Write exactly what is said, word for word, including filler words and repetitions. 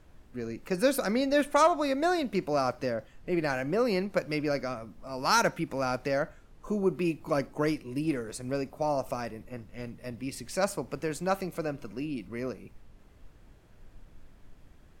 really, because there's, I mean, there's probably a million people out there, maybe not a million, but maybe like a, a lot of people out there who would be like great leaders and really qualified and, and, and, and be successful, but there's nothing for them to lead, really.